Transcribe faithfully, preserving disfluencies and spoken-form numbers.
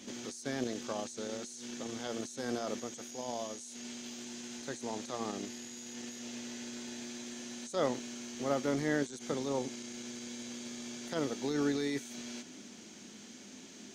the sanding process. I'm having to sand out a bunch of flaws. It takes a long time. So what I've done here is just put a little kind of a glue relief